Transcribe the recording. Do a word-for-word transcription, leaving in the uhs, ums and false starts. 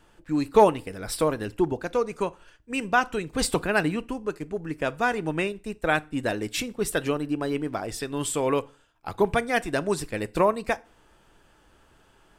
più iconiche della storia del tubo catodico, mi imbatto in questo canale YouTube che pubblica vari momenti tratti dalle cinque stagioni di Miami Vice e non solo, accompagnati da musica elettronica